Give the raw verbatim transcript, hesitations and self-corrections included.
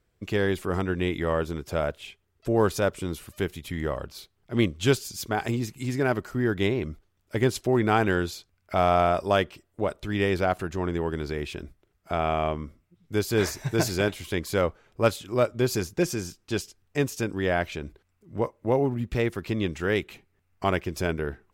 carries for one hundred eight yards and a touch, four receptions for fifty-two yards. I mean, just smack. He's he's gonna have a career game against 49ers. Uh, like what, three days after joining the organization. Um, this is this is interesting. So let's let this is this is just instant reaction. What what would we pay for Kenyon Drake on a contender?